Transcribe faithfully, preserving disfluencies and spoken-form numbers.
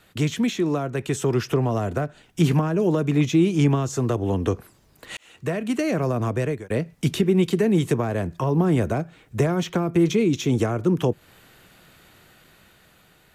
geçmiş yıllardaki soruşturmalarda ihmali olabileceği imasında bulundu. Dergide yer alan habere göre iki bin ikiden itibaren Almanya'da D H K P C için yardım top